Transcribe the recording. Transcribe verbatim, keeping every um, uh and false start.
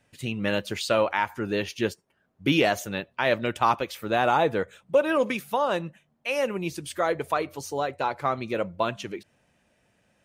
fifteen minutes or so after this, just BSing it. I have no topics for that either, but it'll be fun. And when you subscribe to Fightful Select dot com, you get a bunch of